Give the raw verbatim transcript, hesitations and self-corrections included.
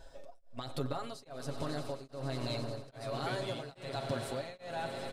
masturbándose y a veces ponían fotitos en el traje de baño con las tetas por fuera.